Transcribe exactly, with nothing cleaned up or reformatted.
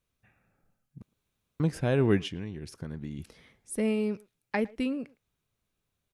I'm excited where junior year is going to be. Same. I think